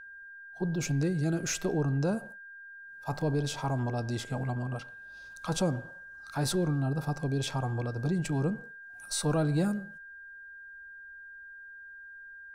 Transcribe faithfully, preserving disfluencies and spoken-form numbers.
Xuddi shunday yana uchta o'rinda fatvo berish harom bo'ladi deyishgan ulamolar. Qachon, qaysi o'rinlarda fatvo berish harom bo'ladi? Birinchi o'rin, so'ralgan